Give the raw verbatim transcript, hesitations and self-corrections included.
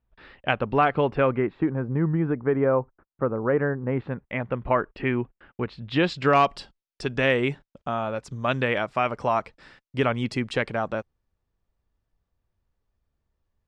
at the Black Hole Tailgate shooting his new music video for the Raider Nation Anthem Part two, which just dropped today. Uh, that's Monday at five o'clock. Get on YouTube, check it out. That